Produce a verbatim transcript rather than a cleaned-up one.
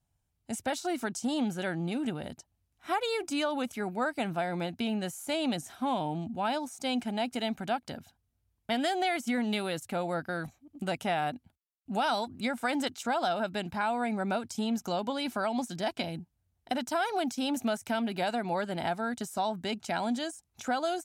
especially for teams that are new to it. How do you deal with your work environment being the same as home while staying connected and productive? And then there's your newest coworker, the cat. Well, your friends at Trello have been powering remote teams globally for almost a decade. At a time when teams must come together more than ever to solve big challenges, Trello's